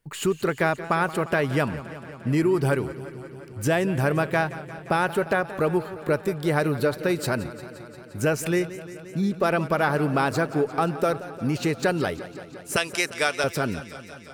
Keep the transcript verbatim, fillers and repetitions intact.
सूत्रका पाँचवटा यम, निरोधहरू जैन धर्मका पाँचवटा प्रमुख प्रतिज्ञाहरू जस्तै छन् जसले यी परम्पराहरू माझको अन्तर निषेचनलाई सङ्केत गर्दछन्।